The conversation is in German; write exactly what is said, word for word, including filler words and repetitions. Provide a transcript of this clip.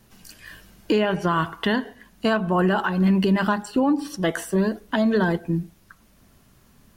Er sagte, er wolle einen Generationswechsel einleiten.